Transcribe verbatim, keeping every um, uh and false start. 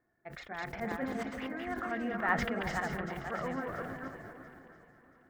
Extract has been a superior cardiovascular supplement for over